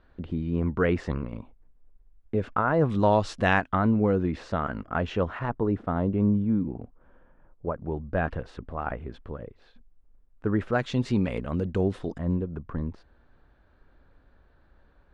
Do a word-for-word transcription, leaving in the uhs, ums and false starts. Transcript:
he, embracing me. "If I have lost that unworthy son, I shall happily find in you what will better supply his place." The reflections he made on the doleful end of the prince